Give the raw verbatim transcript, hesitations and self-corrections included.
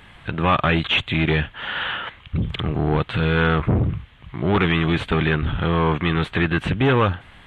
два а и четыре. Вот. Уровень выставлен в минус три децибела.